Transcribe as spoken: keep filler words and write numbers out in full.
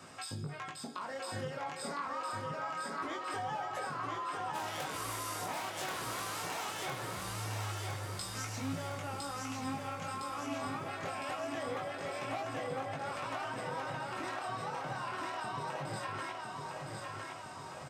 अरे तेरा